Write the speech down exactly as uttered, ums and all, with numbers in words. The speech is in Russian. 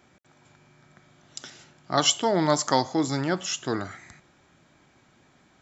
А что у нас колхоза нету что ли?